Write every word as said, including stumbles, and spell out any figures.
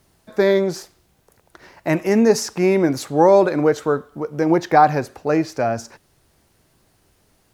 things. And in this scheme, in this world in which we're, in which God has placed us,